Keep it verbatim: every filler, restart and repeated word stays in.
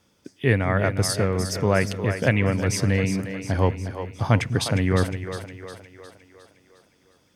in our episodes. But like, if anyone listening, I hope one hundred percent of you are